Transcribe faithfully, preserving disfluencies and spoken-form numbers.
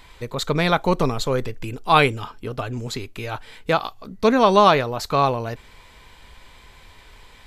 koska meillä kotona soitettiin aina jotain musiikkia ja todella laajalla skaalalla.